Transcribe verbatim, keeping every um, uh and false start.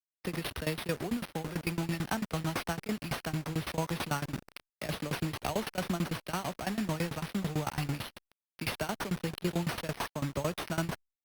Gespräche ohne Vorbedingungen am Donnerstag in Istanbul vorgeschlagen. Er schloss nicht aus, dass man sich da auf eine neue Waffenruhe einigt. Die Staats- und Regierungschefs von Deutschland,